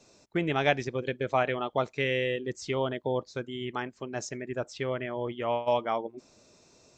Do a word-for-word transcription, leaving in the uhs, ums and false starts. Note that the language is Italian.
Quindi magari si potrebbe fare una qualche lezione, corso di mindfulness e meditazione o yoga o comunque